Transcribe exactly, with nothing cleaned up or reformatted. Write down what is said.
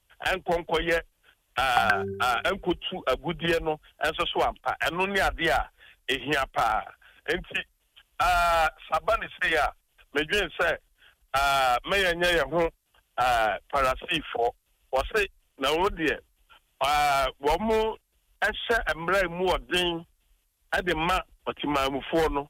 and conquer uh uh uncle to a good year no and so swampa and only idea a here pa and uh Sabani say ya me say uh may anya ho uh parasi for or say na dear uh one more and say emra mu odin at the ma otimamu for no